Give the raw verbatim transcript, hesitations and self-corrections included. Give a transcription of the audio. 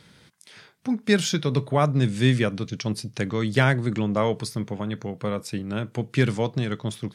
Punkt pierwszy to dokładny wywiad dotyczący tego, jak wyglądało postępowanie pooperacyjne po pierwotnej rekonstrukcji